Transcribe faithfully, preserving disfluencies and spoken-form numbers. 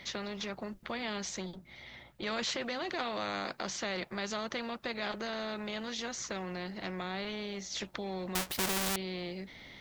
deixando de acompanhar, assim. E eu achei bem legal a, a série, mas ela tem uma pegada menos de ação, né? É mais, tipo, uma pira de